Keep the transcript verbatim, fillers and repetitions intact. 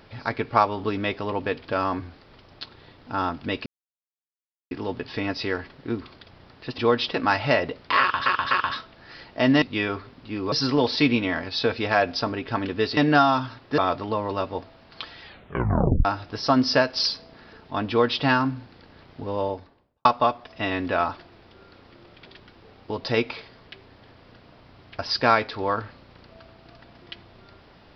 I could probably make a little bit, um, uh, make it a little bit fancier. Ooh, just George hit my head. Ah! And then you, you. This is a little seating area, so if you had somebody coming to visit, and uh, this, uh the lower level, uh, the sunsets on Georgetown will pop up, and uh, we'll take a sky tour